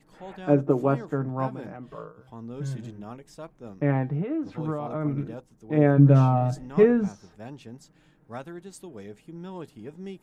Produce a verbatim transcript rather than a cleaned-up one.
as the Western Roman Emperor upon those mm-hmm. who did not accept them. And his um, and uh, his vengeance, rather it is the way of humility, of meekness.